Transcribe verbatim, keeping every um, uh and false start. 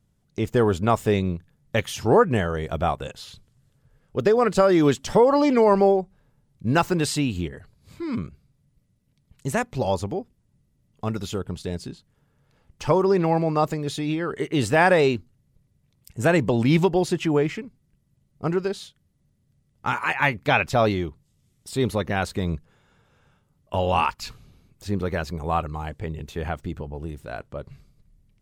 if there was nothing extraordinary about this. What they want to tell you is totally normal, nothing to see here. Hmm. Is that plausible under the circumstances? Totally normal, nothing to see here? Is that a is that a believable situation under this? I, I, I got to tell you, seems like asking a lot. Seems like asking a lot, in my opinion, to have people believe that. But